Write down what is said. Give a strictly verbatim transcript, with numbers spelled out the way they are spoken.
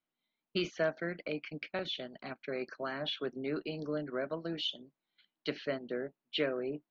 He suffered a concussion after a clash with New England Revolution defender Joey